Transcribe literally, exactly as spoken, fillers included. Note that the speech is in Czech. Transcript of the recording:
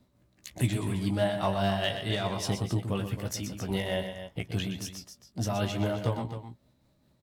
Takže uvidíme, ale já vlastně jako tou kvalifikací úplně, jak to říct, záleží mi na tom.